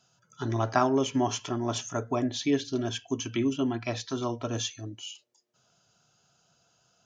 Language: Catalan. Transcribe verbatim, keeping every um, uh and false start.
En la taula es mostren les freqüències de nascuts vius amb aquestes alteracions.